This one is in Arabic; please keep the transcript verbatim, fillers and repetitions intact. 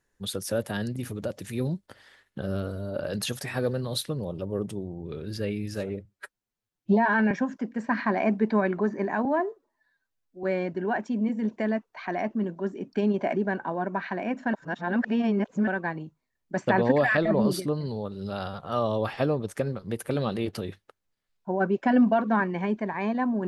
مسلسلات عندي فبدأت فيهم. آه، انت شفتي حاجة منه اصلا ولا برضو زي زي لا، انا شفت التسع حلقات بتوع الجزء الاول، ودلوقتي نزل ثلاث حلقات من الجزء الثاني تقريبا او اربع حلقات، فانا مش عارفه ليه الناس بتتفرج عليه. بس طب على فكره هو حلو عجبني جدا. اصلا ولا؟ اه هو حلو، بيتكلم بيتكلم عن ايه طيب؟ هو بيتكلم برضه عن نهايه العالم،